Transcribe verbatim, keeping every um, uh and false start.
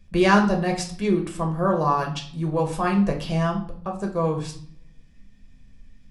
Beyond the next butte from her lodge, you will find the camp of the ghost.